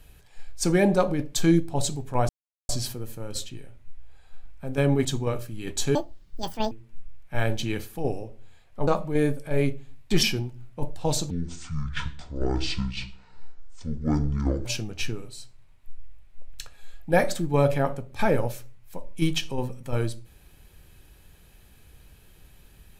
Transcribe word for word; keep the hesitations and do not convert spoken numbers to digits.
So we end up with two possible prices for the first year. And then we to work for year two, year three, and year four, and we end up with a addition of possible future prices for when the option matures. Next, we work out the payoff for each of those.